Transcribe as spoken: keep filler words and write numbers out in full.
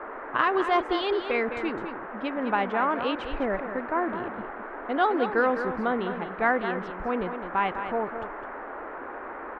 I was at the inn fair too, given by John H. Parrott, her guardian, and only girls with money had guardians appointed by the court.